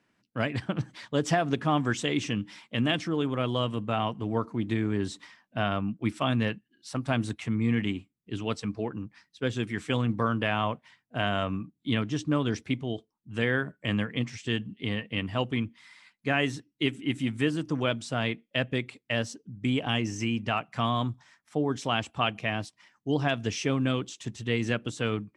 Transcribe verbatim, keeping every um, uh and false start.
right? Let's have the conversation. And that's really what I love about the work we do is um, we find that sometimes the community is what's important, especially if you're feeling burned out. Um, you know, just know there's people there and they're interested in, in helping. Guys, if if you visit the website, epic s biz dot com forward slash podcast, we'll have the show notes to today's episode